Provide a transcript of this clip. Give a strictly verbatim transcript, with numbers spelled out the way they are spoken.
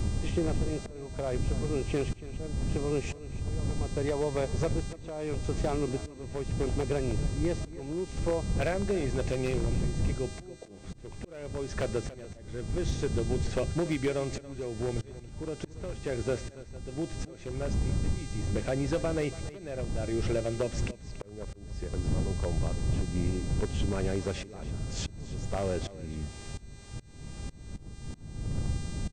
Praktycznie na terenie całego kraju, przewożąc ciężki ciężar, przewożąc bojowe, materiałowe, zabezpieczając socjalno-bytowe wojsko na granicy. Jest tego mnóstwo. Rangę i znaczenie łomżyńskiego pułku w strukturach wojska docenia także wyższe dowództwo, mówi biorący udział w łomżyńskich uroczystościach zastępca dowódcy osiemnastej Dywizji Zmechanizowanej generał Dariusz Lewandowski. Spełnia funkcję tak zwaną kombat, czyli podtrzymania i zasilania. Trzy pozostałe, czyli